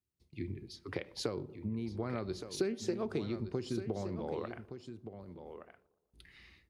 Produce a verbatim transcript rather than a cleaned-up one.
You can do this. Okay, so you need one okay. other. So you say, okay, you can push this bowling ball around. Push this bowling ball around.